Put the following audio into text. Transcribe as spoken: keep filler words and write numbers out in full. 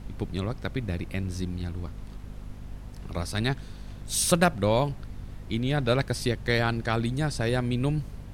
pupnya luwak tapi dari enzimnya luwak. Rasanya sedap dong. Ini adalah kesekian kalinya saya minum